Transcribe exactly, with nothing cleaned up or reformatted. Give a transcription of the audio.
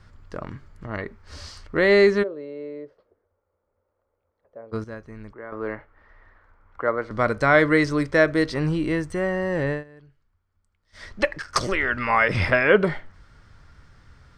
Dumb. Alright. Razor leaf. Down goes that thing, the Graveler. Graveler's about to die. Razor leaf that bitch, and he is dead. That cleared my head.